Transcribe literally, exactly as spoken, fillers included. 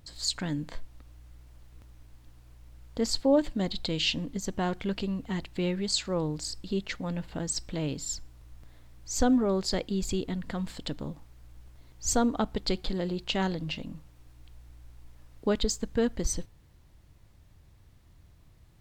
of strength. This fourth meditation is about looking at various roles each one of us plays. Some roles are easy and comfortable. Some are particularly challenging. What is the purpose of